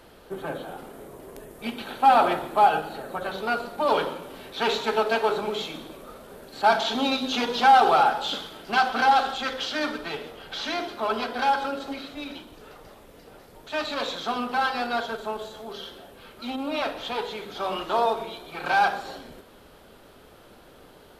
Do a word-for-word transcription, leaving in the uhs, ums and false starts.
I trwały w walce, chociaż nas boli, żeście do tego zmusili. Zacznijcie działać, naprawcie krzywdy, szybko, nie tracąc ni chwili. Przecież żądania nasze są słuszne i nie przeciw rządowi i racji.